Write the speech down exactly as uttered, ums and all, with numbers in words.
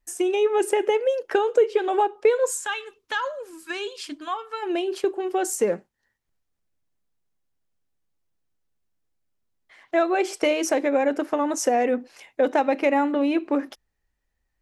Sim, aí você até me encanta de novo a pensar em talvez novamente com você. Eu gostei, só que agora eu tô falando sério. Eu tava querendo ir porque